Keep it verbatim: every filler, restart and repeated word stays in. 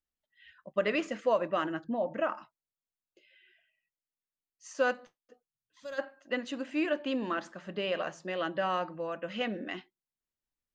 Och på det viset får vi barnen att må bra. Så att för att den tjugofyra timmar ska fördelas mellan dagvård och hemmet,